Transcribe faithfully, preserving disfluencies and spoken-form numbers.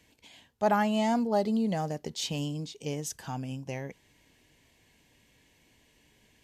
But I am letting you know that the change is coming. There